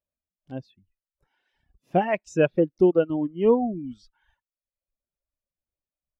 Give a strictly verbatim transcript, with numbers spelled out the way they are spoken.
À suivre. Fait que ça fait le tour de nos news.